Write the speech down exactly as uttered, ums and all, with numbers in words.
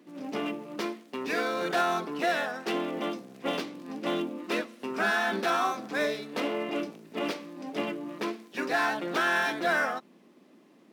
You don't care if crime don't pay. You got my girl.